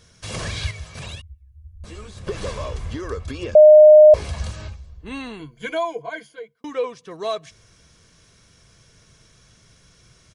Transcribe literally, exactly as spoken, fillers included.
Bigelow, European. Hmm, you know, I say kudos to Rob.